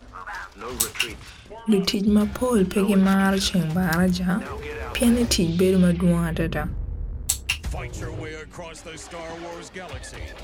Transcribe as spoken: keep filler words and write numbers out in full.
Jotich ma Paul pege mar chieng' baraja piani tich bedo maduong' adada. Fight your way across the Star Wars galaxy.